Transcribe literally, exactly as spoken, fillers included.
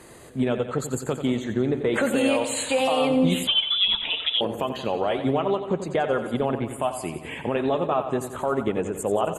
you know, the Christmas cookies, you're doing the bake Cookie sale. exchange. Um, and functional, right? You want to look put together, but you don't want to be fussy. And what I love about this cardigan is it's a lot of